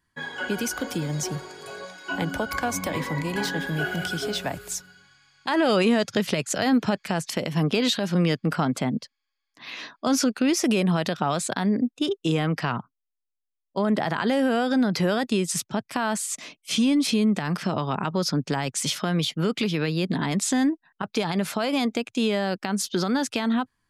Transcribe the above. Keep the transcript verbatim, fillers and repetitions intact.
Wir diskutieren sie. Ein Podcast der Evangelisch-Reformierten Kirche Schweiz. Hallo, ihr hört Reflex, euren Podcast für evangelisch-reformierten Content. Unsere Grüße gehen heute raus an die E M K. Und an alle Hörerinnen und Hörer dieses Podcasts, vielen, vielen Dank für eure Abos und Likes. Ich freue mich wirklich über jeden Einzelnen. Habt ihr eine Folge entdeckt, die ihr ganz besonders gern habt?